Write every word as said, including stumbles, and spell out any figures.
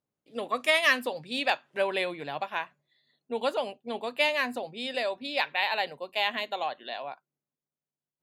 หนูก็แก้งานส่งพี่แบบเร็วๆอยู่แล้วป่ะคะหนูก็ส่งหนูก็แก้งานส่งพี่เร็วพี่อยากได้อะไรหนูก็แก้ให้ตลอดอยู่แล้วอะ